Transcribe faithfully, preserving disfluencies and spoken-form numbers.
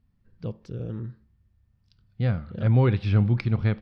Dat, um, ja, ja, en mooi dat je zo'n boekje nog hebt